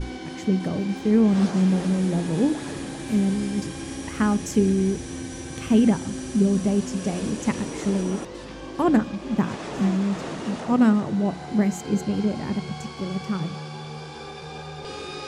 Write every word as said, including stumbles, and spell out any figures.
actually going through on a hormonal level, and how to cater your day-to-day to actually honour that and honour what rest is needed at a particular time.